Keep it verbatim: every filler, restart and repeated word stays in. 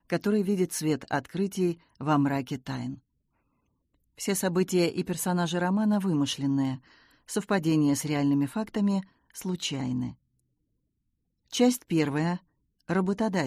который видит свет открытий во мраке тайн. Все события и персонажи романа вымышленные, совпадения с реальными фактами случайны. Часть первая. Работодатель.